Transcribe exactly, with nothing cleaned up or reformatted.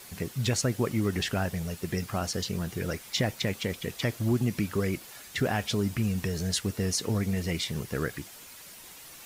Okay, just like what you were describing, like the bid process you went through, like check, check, check, check, check. Wouldn't it be great to actually be in business with this organization with their reputation?